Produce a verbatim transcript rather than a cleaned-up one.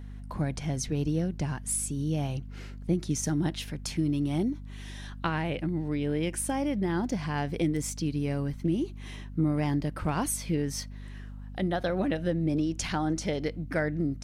cortez radio dot c a. Thank you so much for tuning in. I am really excited now to have in the studio with me Miranda Cross, who's another one of the many talented garden